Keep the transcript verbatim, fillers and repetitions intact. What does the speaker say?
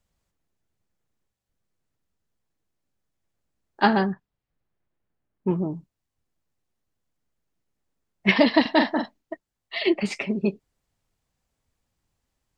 Ajá. Ujú。確かに。